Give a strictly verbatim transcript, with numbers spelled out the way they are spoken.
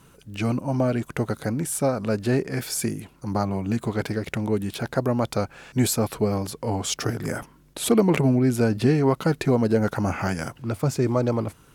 John Omari kutoka kanisa la J F C ambalo liko katika kitongoji cha Cabramatta, New South Wales, Australia. Swali ambalo tumemuuliza, je, wakati wa majanga kama haya, nafasi ya imani ama